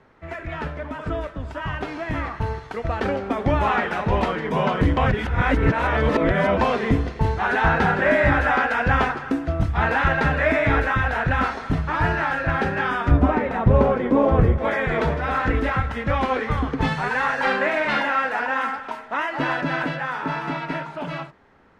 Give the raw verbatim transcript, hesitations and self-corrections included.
¿Qué pasó? Tú sal y ve. Rumba, rumba, guay. Baila, body, body, body. Ay, ay, ay, body. A la la le, a la la la. A la la le, a la la la. A la la la. Baila, body, body. Puede botar y Yankee Nori. A la la le, a la la la. A la la la.